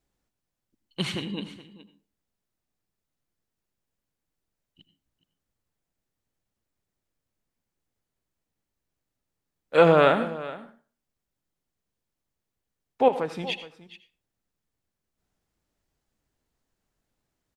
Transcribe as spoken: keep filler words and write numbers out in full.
Aham. Pô, faz sentido.